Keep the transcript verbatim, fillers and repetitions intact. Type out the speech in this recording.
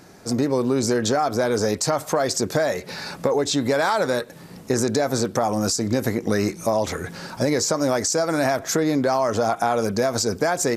And people would lose their jobs. That is a tough price to pay. But what you get out of it is the deficit problem is significantly altered. I think it's something like seven and a half trillion dollars out, out of the deficit. That's a